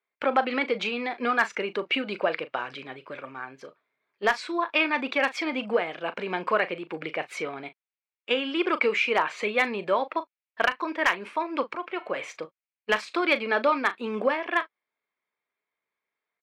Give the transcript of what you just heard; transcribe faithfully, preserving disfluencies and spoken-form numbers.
Probabilmente Jean non ha scritto più di qualche pagina di quel romanzo. La sua è una dichiarazione di guerra prima ancora che di pubblicazione. E il libro che uscirà sei anni dopo racconterà in fondo proprio questo, la storia di una donna in guerra